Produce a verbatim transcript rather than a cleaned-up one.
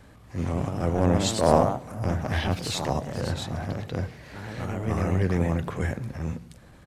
You know, I want to stop. I have to stop this. I have to. I really want to quit. And